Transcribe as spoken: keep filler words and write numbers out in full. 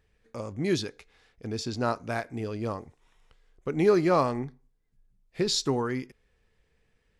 of music. And this is not that Neil Young. But Neil Young, his story